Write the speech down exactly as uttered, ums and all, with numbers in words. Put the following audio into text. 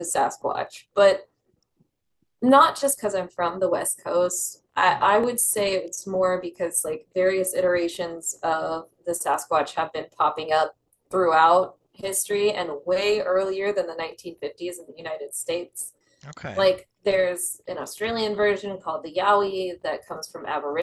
Sasquatch, but not just because I'm from the West Coast. I, I would say it's more because like various iterations of the Sasquatch have been popping up throughout history and way earlier than the nineteen fifties in the United States. Okay. Like there's an Australian version called the Yowie that comes from Aboriginal